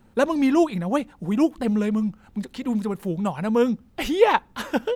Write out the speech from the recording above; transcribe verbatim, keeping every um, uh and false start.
แล้วมึงมีลูกอีกนะเว้ยอุ้ยลูกเต็มเลยมึงมึงจะคิดดูมึงจะเป็นฝูงหนอนนะมึงเฮีย